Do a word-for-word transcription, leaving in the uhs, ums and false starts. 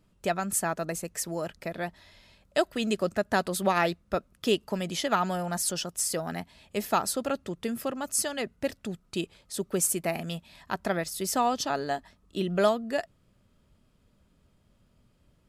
avanzata dai sex worker. E ho quindi contattato Swipe, che come dicevamo è un'associazione e fa soprattutto informazione per tutti su questi temi, attraverso i social, il blog